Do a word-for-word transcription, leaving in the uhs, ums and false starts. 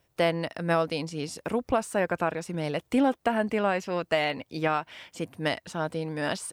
sitten me oltiin siis Ruplassa, joka tarjosi meille tilat tähän tilaisuuteen ja sitten me saatiin myös